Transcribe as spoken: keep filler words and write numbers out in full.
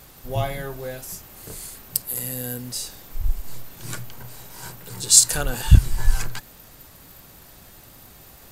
wire with, and just kind of